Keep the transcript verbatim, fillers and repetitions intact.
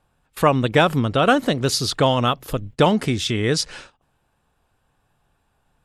from the government. I don't think this has gone up for donkey's years.